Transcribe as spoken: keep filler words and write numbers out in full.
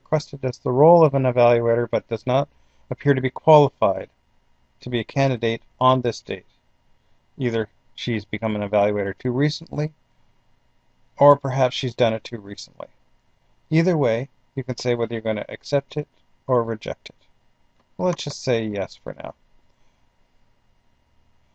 requested as the role of an evaluator but does not appear to be qualified to be a candidate on this date. Either she's become an evaluator too recently, or perhaps she's done it too recently. Either way, you can say whether you're going to accept it or reject it. Well, let's just say yes for now.